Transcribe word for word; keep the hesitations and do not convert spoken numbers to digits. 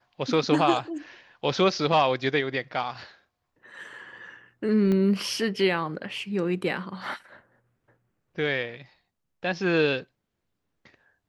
我说实话，我说实话，我觉得有点尬。嗯，是这样的，是有一点哈。对，但是